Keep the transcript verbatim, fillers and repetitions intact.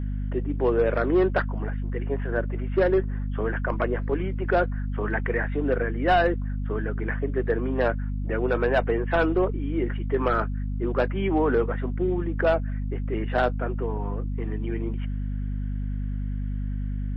este tipo de herramientas como las inteligencias artificiales sobre las campañas políticas, sobre la creación de realidades, sobre lo que la gente termina de alguna manera pensando, y el sistema educativo, la educación pública, este ya tanto en el nivel inicial